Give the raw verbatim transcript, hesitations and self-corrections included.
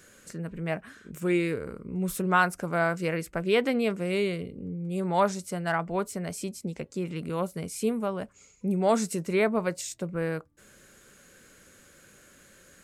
Если, например, вы мусульманского вероисповедания, вы не можете на работе носить никакие религиозные символы, не можете требовать, чтобы